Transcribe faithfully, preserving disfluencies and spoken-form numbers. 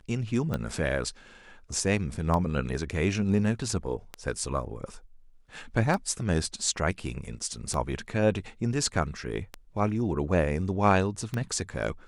In human affairs, the same phenomenon is occasionally noticeable, said Sir Lulworth. Perhaps the most striking instance of it occurred in this country while you were away in the wilds of Mexico.